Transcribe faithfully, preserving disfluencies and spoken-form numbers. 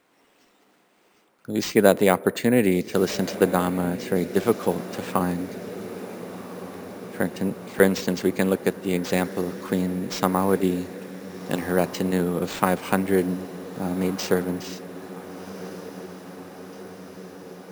We see that the opportunity to listen to the Dhamma is very difficult to find. For, for instance, we can look at the example of Queen Samawati and her retinue of five hundred uh, maidservants.